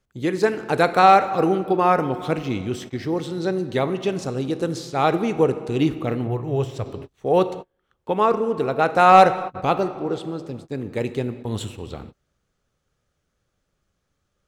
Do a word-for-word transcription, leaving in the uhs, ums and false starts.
ییٚلہِ زن اداکار ارون کمار مکھرجی، یُس کشور سٕنٛزن گٮ۪ونہٕ چین صلٲحیتن ساروٕے گۄڈٕ تعریف کرن وول اوس، سپُد فوت، کمار روٗد لگاتار بھاگلپورس منٛز تٔمۍ سٕنٛدٮ۪ن گرِکٮ۪ن پٲنٛسہٕ سوزان۔